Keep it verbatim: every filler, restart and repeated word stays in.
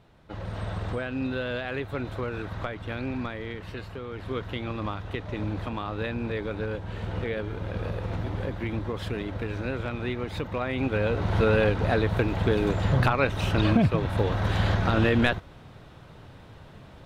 When the elephant was quite young, my sister was working on the market in Carmarthen. They got a, they got a, a green grocery business, and they were supplying the, the elephant with carrots and so forth. And they met